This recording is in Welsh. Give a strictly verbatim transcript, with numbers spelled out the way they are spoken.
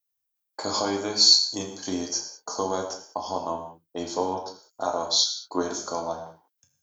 Cyhoeddus un pryd clywed ohonom ei fod aros gwyrdd golau.